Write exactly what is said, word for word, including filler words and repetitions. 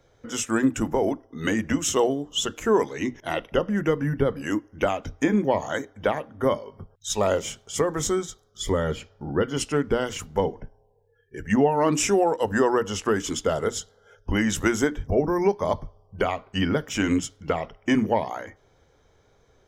Registering to vote may do so securely at www.ny.gov slash services slash register dash vote. If you are unsure of your registration status, please visit voter lookup dot elections dot n y.